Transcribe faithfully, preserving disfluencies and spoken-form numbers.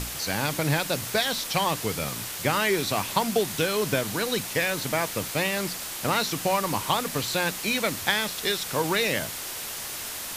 Zapp and had the best talk with him. Guy is a humble dude that really cares about the fans, and I support him one hundred percent even past his career.